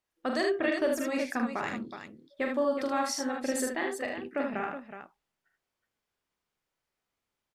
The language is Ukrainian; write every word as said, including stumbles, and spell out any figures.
Один приклад з моїх кампаній. Я балотувався на президента і програв.